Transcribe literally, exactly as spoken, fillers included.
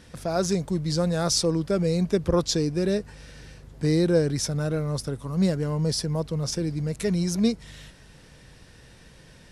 Fase in cui bisogna assolutamente procedere per risanare la nostra economia. Abbiamo messo in moto una serie di meccanismi